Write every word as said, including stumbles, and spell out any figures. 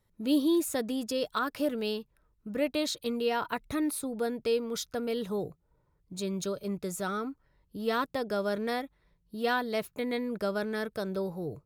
वीहीं सदी जे आख़िर में, ब्रिटिश इंडिया अठनि सूबनि ते मुश्तमिल हो, जिनि जो इंतिज़ामु या त गवर्नर या लेफ्टिनेंट गवर्नर कंदो हो।